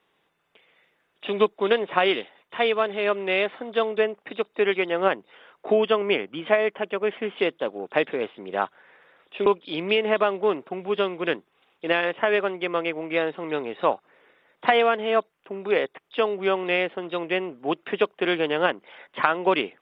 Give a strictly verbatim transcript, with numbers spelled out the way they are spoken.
중국군은 사일 타이완 해협 내에 선정된 표적들을 겨냥한 고정밀 미사일 타격을 실시했다고 발표했습니다. 중국 인민해방군 동부전군은 이날 사회관계망에 공개한 성명에서 타이완 해협 동부의 특정 구역 내에 선정된 못 표적들을 겨냥한 장거리